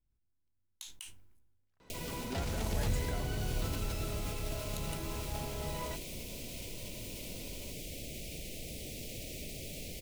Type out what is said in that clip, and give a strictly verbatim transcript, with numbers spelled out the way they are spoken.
Black and white cow.